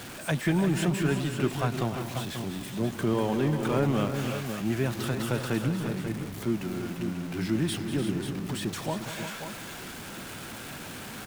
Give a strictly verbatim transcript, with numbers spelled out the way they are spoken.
Actuellement, nous sommes sur la dite de printemps, c'est ce qu'on dit. Donc euh, on a eu quand même un hiver très très très doux, avec peu de, de, de gelée, sans dire de, de poussée de froid.